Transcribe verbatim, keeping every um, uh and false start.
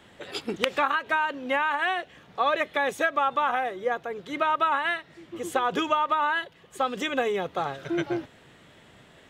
ये कहाँ का न्याय है और ये कैसे बाबा है? ये आतंकी बाबा है कि साधु बाबा है, समझ में नहीं आता है।